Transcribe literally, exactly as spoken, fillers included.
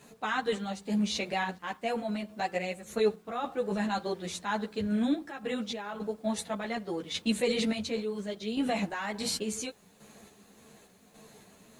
culpado de nós termos chegado até o momento da greve foi o próprio governador do estado, que nunca abriu diálogo com os trabalhadores. Infelizmente, ele usa de inverdades e se